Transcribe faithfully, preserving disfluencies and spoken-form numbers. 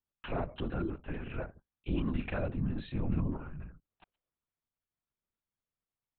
tratto dalla Terra indica la dimensione umana.